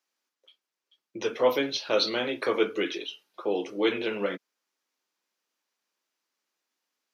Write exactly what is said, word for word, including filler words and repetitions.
The province has many covered bridges, called wind and rain bridges.